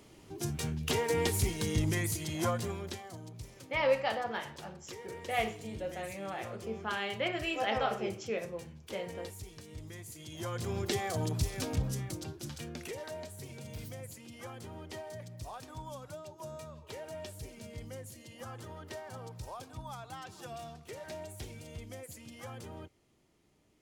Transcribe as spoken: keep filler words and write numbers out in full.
Then I wake up, then I'm like, I'm screwed. Then I see the timing, I'm like, okay, fine. Then the thing is, I thought I can chill at home. ten thirty.